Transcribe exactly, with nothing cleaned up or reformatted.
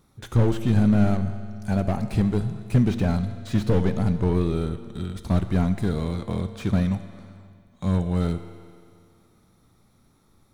Tarkovsky, han er, han er bare en kæmpe, kæmpe stjerne. Sidste år vinder han både øh, Strade Bianche og, og Tirreno. Og øh,